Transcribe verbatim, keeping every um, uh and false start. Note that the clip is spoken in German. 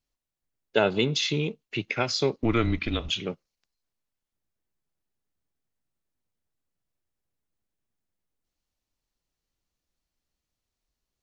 Da Vinci, Picasso oder Michelangelo?